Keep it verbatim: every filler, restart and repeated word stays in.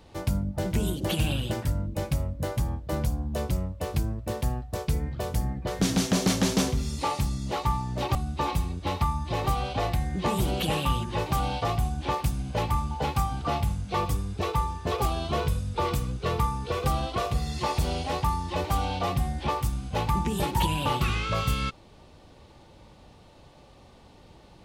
Be game. Be game. Be game.